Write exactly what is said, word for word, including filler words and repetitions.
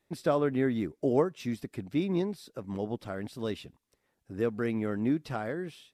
installer near you, or choose the convenience of mobile tire installation. They'll bring your new tires